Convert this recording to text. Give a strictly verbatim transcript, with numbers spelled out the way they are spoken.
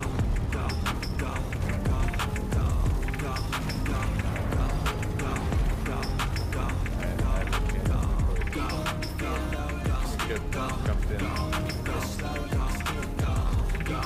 Skip, jumped in.